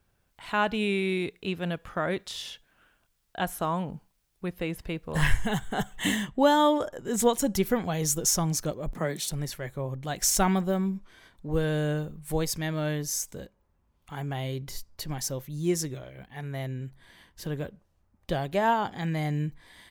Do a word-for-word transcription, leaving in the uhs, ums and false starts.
How do you even approach a song with these people? Well, there's lots of different ways that songs got approached on this record. Like some of them were voice memos that I made to myself years ago and then sort of got dug out, and then